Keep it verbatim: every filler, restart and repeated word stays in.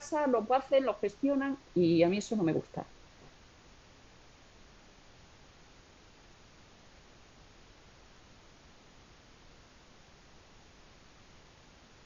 los hacen, los gestionan y a mí eso no me gusta.